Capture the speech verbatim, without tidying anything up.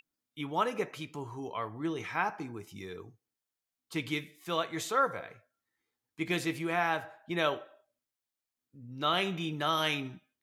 you want to get people who are really happy with you to give fill out your survey. Because if you have, you know, ninety-nine